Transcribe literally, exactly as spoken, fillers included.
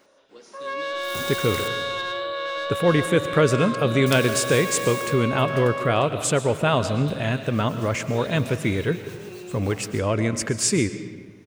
Dakota. The forty-fifth President of the United States spoke to an outdoor crowd of several thousand at the Mount Rushmore Amphitheater, from which the audience could see